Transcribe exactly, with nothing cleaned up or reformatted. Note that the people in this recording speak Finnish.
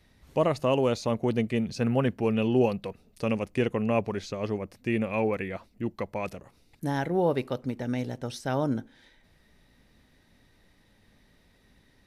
Parasta alueessa on kuitenkin sen monipuolinen luonto, sanovat kirkon naapurissa asuvat Tiina Auer ja Jukka Paatero. Nämä ruovikot, mitä meillä tuossa on,